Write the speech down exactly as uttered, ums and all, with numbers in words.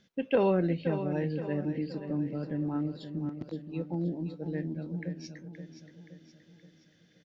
Bedauerlicherweise werden diese Bombardements von den Regierungen unserer Länder unterstützt.